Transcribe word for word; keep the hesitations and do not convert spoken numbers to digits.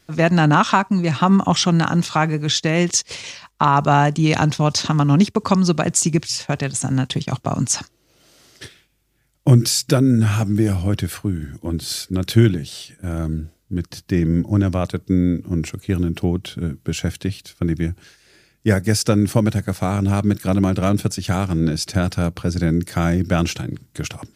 werden da nachhaken. Wir haben auch schon eine Anfrage gestellt, aber die Antwort haben wir noch nicht bekommen. Sobald es die gibt, hört ihr das dann natürlich auch bei uns. Und dann haben wir heute früh uns natürlich ähm, mit dem unerwarteten und schockierenden Tod äh, beschäftigt, von dem wir ja gestern Vormittag erfahren haben. Mit gerade mal dreiundvierzig Jahren ist Hertha-Präsident Kai Bernstein gestorben.